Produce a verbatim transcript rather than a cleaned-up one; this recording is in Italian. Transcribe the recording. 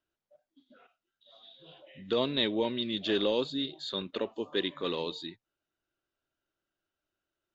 Donne e uomini gelosi son troppo pericolosi.